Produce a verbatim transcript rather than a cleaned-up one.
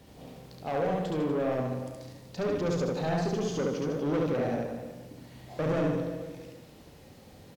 I want to um, take just a passage of Scripture, look at it, and then